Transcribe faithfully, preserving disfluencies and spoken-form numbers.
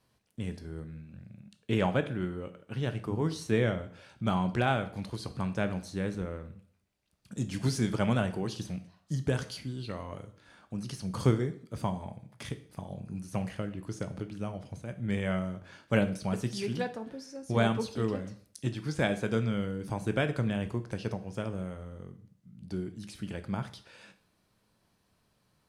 Et, de... et en fait, le riz haricots rouges, c'est euh, bah, un plat qu'on trouve sur plein de tables antillaises. Euh... Et du coup, c'est vraiment des haricots rouges qui sont hyper cuits. Genre, euh, on dit qu'ils sont crevés. Enfin, cré... enfin, on dit ça en créole, du coup, c'est un peu bizarre en français. Mais euh, voilà, donc ils sont assez cuits. Ils éclatent un peu, c'est ça? C'est ouais, un petit peu, ouais. Et du coup, ça, ça donne... Enfin, euh, c'est pas comme les haricots que tu achètes en conserve euh, de X ou Y marque.